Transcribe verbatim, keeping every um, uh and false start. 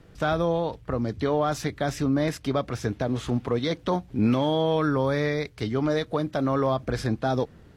El Estado prometió hace casi un mes que iba a presentarnos un proyecto, no lo he, que yo me dé cuenta, no lo ha presentado.